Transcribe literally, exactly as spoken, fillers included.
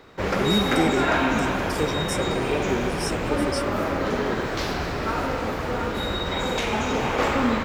Nick Delay débute très jeune sa carrière de musicien professionnel.